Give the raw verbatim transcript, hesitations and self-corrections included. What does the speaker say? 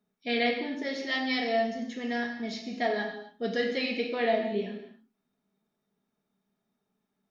Eraikuntza islamiar garrantzitsuena meskita da, otoitz egiteko erabilia.